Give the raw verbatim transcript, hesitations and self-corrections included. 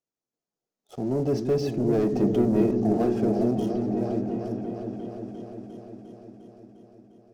Son nom d'espèce lui a été donné en référence aux araignées.